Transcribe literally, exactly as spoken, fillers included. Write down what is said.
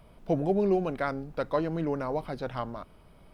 ผมก็เพิ่งรู้เหมือนกันแต่ก็ยังไม่รู้นะว่าใครจะทำอ่ะ